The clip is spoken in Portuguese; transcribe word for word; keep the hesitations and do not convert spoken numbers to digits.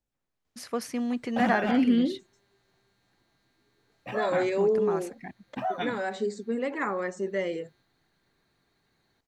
Se fosse um itinerário Uhum. daqueles. Não, Muito eu. massa, cara. Não, eu achei super legal essa ideia.